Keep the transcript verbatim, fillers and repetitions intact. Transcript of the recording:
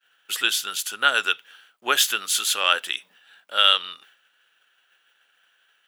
listeners to know that Western society um,